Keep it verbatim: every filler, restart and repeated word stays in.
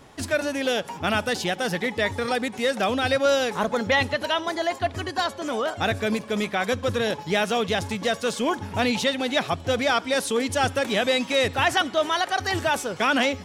कर्ज दिलं आणि आता शेतासाठी ट्रॅक्टरला बी तेच धावून आले बघ. अरे पण बँकेचं काम म्हणजे लय कटकटीचं असतं ना. अरे कमीत कमी कागदपत्र, याजाव जास्तीत जास्त सूट आणि विशेष म्हणजे हप्ता बी आपल्या सोयीचा असतात ह्या बँकेत. काय सांगतो, मला करता येईल का असं? का नाही,